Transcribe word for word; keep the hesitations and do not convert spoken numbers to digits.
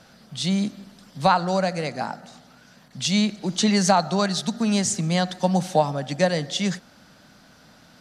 de valor agregado, de utilizadores do conhecimento como forma de garantir